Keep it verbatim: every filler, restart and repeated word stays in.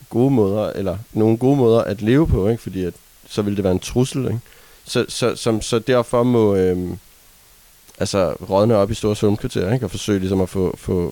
gode måder, eller nogle gode måder at leve på, ikke? Fordi at, så vil det være en trussel, ikke? Så, så, som, så derfor må øhm, altså rådne op i store slumkvarterer, ikke? Og forsøge ligesom at få, få,